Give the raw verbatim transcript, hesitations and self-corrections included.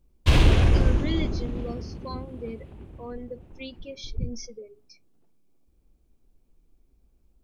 A religion was founded on the freakish incident.